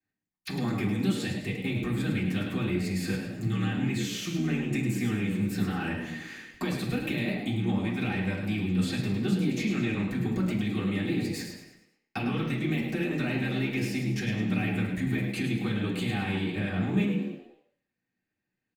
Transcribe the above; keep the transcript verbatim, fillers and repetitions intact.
o anche Windows sette, e improvvisamente l'Actualesis non ha nessuna intenzione di funzionare. Questo perché i nuovi driver di Windows sette e Windows dieci non erano più compatibili con la mia Alesis. Allora devi mettere un driver legacy, cioè un driver più vecchio di quello che hai eh, al momento.